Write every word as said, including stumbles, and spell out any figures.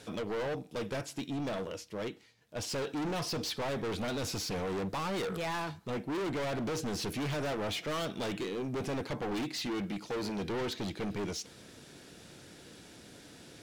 in the world, like that's the email list, right? A so email subscriber is not necessarily a buyer. Yeah. Like we would go out of business. If you had that restaurant, like within a couple of weeks, you would be closing the doors because you couldn't pay this.